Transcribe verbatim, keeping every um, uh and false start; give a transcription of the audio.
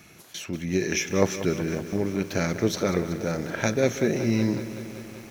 سوریه اشراف داره، مورد تعرض قرار دادن. هدف این